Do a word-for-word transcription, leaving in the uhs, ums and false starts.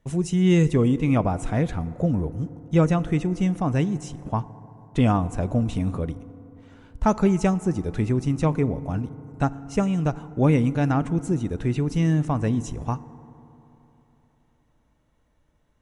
夫妻就一定要把财产共融，要将退休金放在一起花，这样才公平合理。他可以将自己的退休金交给我管理，但相应的我也应该拿出自己的退休金放在一起花。